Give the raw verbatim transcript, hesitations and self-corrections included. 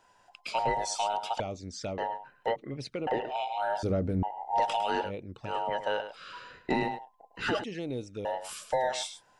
two thousand seven. It's been a bit that I've been and playing with it. Hydrogen is the first